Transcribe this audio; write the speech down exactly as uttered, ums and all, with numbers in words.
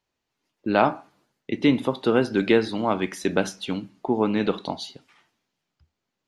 Là, était une forteresse de gazon avec ses bastions, couronnés d'hortensias.